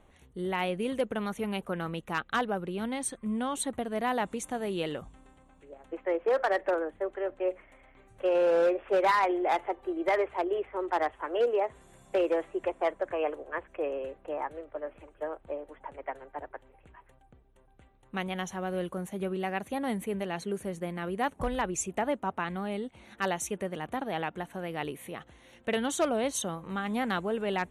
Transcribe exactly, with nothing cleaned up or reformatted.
La edil de Promoción Económica, Alba Briones, no se perderá la pista de hielo. A pista de hielo para todos. Eu creo que que xeral as actividades ali son para as familias, pero sí que é certo que hai algunhas que, que a min, por exemplo, eh, gustame tamén para participar. Mañana sábado el Concello Vilagarciano enciende las luces de Navidad con la visita de Papá Noel a las siete de la tarde a la Plaza de Galicia. Pero no solo eso, mañana vuelve la